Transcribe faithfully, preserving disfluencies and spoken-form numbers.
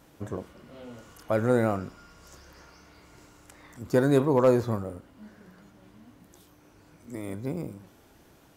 ఇంట్లో వాళ్ళు తినేవాడిని. చిరంజీవి ఎప్పుడు గొడవ తీసుకున్నాడు ఏంటి